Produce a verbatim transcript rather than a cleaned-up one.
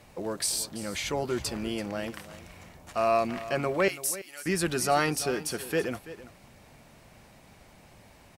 It works, you know, shoulder to knee in length. Um, and the weights, you know, these are designed to, to fit in